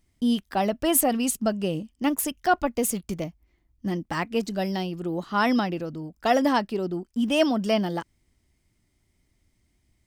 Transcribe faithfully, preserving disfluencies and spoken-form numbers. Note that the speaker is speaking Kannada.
ಈ ಕಳಪೆ ಸರ್ವಿಸ್ ಬಗ್ಗೆ ನಂಗ್ ಸಿಕ್ಕಾಪಟ್ಟೆ ಸಿಟ್ಟಿದೆ. ನನ್ ಪ್ಯಾಕೇಜ್‌ಗಳ್ನ ಇವ್ರು ಹಾಳ್ಮಾಡಿರೋದು, ಕಳ್ದ್‌ಹಾಕಿರೋದು ಇದೇ ಮೊದ್ಲೇನಲ್ಲ.